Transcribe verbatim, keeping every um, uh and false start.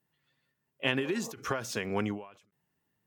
And it is depressing when you watch